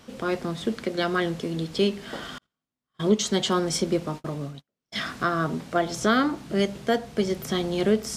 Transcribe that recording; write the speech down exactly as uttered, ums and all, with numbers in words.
Поэтому все-таки для маленьких детей лучше сначала на себе попробовать. А бальзам этот позиционируется